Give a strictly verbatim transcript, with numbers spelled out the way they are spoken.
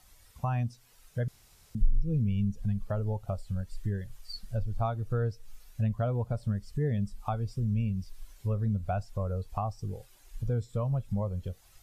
Clients' reputation usually means an incredible customer experience. As photographers, an incredible customer experience obviously means delivering the best photos possible, but there's so much more than just